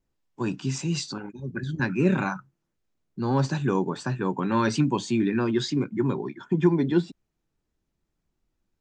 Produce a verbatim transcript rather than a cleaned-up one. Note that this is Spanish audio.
Uy, ¿qué es esto, hermano? Parece una guerra. No, estás loco, estás loco. No, es imposible. No, yo sí me, yo me voy. Yo, me, yo sí